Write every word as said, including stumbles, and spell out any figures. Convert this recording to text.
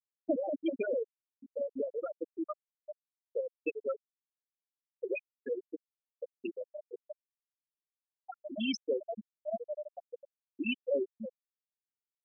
Easter